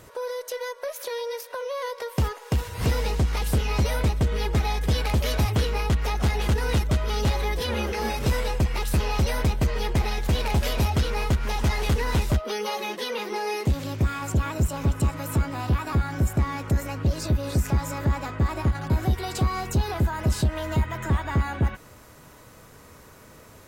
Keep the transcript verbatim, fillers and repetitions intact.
Буду тебя быстро и не вспомню это факт. Любит, так сильно любит, мне падает вида, вида, вида, как он ревнует, меня другим ревнует. Любит, так сильно любит, мне падает вида, вида, вида, как он ревнует, меня другим ревнует. Привлекаю взгляды, все хотят быть со мной рядом. Стоит узнать ближе, вижу слезы водопадом. Выключаю телефон, ищи меня по клабам.